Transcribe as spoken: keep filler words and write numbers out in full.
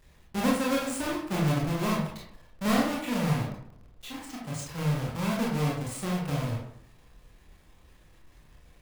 Because there is something to be left, never drowned, just at this time all the world is so gone.